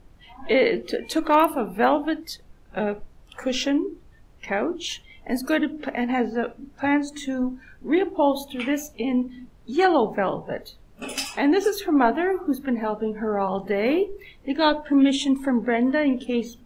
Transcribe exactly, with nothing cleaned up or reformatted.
It t- took off a velvet uh, cushion couch and is going to and has uh, plans to reupholster this in yellow velvet. And this is her mother, who's been helping her all day. They got permission from Brenda in case